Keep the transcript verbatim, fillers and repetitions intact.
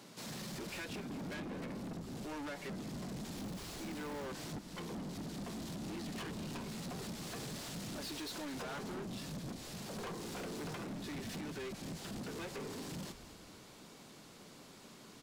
You'll catch it, bend it, or wreck it. Either or. These are tricky. I suggest going backwards until you feel they click.